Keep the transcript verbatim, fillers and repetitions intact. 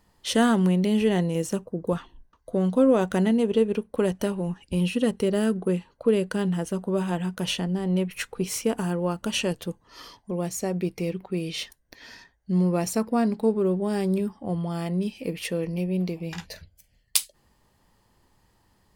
shaaha mwenda enjura neeza kugwa konka orwakana n'ebiro ebirikukurataho enjura teragwe kureka nihaza kuba hariho akashana n'ebicu kuhisa aha rwakashatu orwa sabiiti erikwija. Nimubaasa kwanika oburo bwanyu, omwani, ebicoori n'ebindi bintu.